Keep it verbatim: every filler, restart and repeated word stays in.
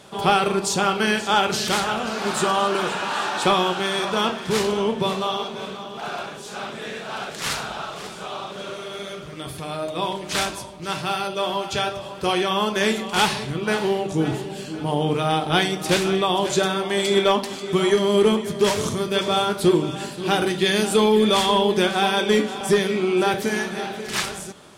پرچم ارشد جالو شامدم تو بالا نه فلاکت نه هلاکت دایان ای اهل عقول ما رأیت الله جمیلا بیورب دخد بطول هرگز اولاد علی ذلت